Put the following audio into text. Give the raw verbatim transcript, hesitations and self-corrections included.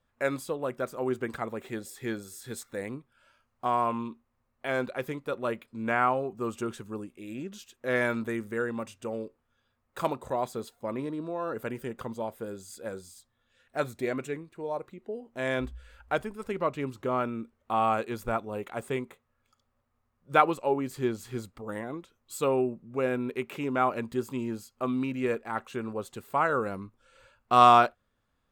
And so, like, that's always been kind of, like, his his his thing. Um, and I think that, like, now those jokes have really aged, and they very much don't come across as funny anymore. If anything, it comes off as as as damaging to a lot of people. And I think the thing about James Gunn uh, is that, like, I think that was always his his brand. So when it came out and Disney's immediate action was to fire him, uh,